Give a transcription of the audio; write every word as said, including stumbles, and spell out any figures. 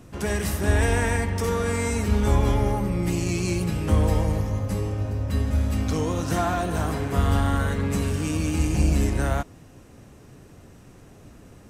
Perfecto iluminó toda la humanidad.